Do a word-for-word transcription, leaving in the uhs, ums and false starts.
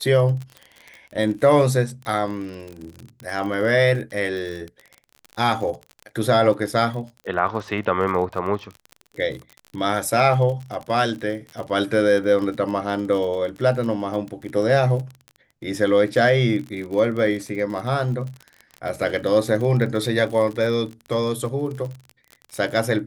Entonces, am, déjame ver el ajo. ¿Tú sabes lo que es ajo? El ajo sí, también me gusta mucho. Ok. Más ajo, aparte, aparte de, de donde está majando el plátano, maja un poquito de ajo y se lo echa ahí y vuelve y sigue majando hasta que todo se junte. Entonces ya cuando esté todo eso junto, sacas el